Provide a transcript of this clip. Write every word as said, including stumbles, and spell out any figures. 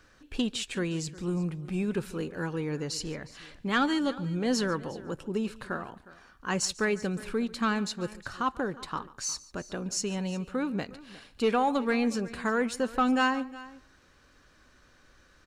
Peach trees bloomed beautifully earlier this year. Now they look miserable with leaf curl. I sprayed them three times with copper tox, but don't see any improvement. Did all the rains encourage the fungi?